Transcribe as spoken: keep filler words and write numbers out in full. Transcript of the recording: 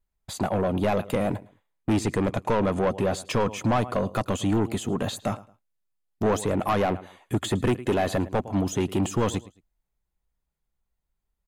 läsnäolon jälkeen viisikymmentäkolmevuotias George Michael katosi julkisuudesta. Vuosien ajan yksi brittiläisen popmusiikin suosikki